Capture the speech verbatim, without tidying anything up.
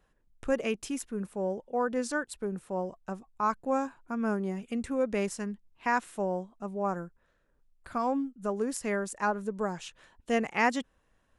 Put a teaspoonful or dessert spoonful of aqua ammonia into a basin half full of water. Comb the loose hairs out of the brush, then agitate